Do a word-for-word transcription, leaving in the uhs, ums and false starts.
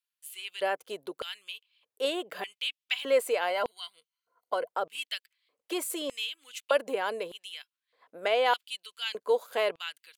زیورات کی دکان میں ایک گھنٹے پہلے سے آیا ہوا ہوں اور ابھی تک کسی نے مجھ پر دھیان نہیں دیا۔ میں آپ کی دکان کو خیر باد کرتا ہوں۔